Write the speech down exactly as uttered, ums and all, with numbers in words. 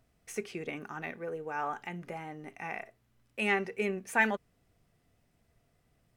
executing on it really well. And then, uh, and in simultaneously,